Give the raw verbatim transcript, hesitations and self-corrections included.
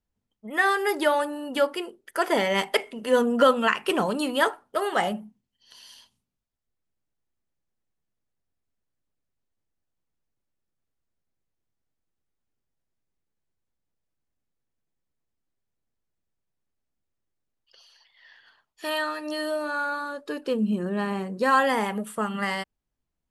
nó nó vô vô cái có thể là ít gần gần lại cái nỗi nhiều nhất, đúng không bạn? Theo như ờ, tôi tìm hiểu là do là một phần là